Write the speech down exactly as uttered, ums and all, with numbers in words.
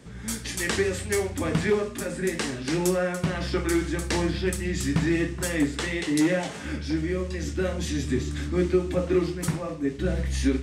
С небес не упадет прозрение. Желаю нашим людям больше не сидеть на измене. Я живьем не сдамся здесь, но это подружный главный так.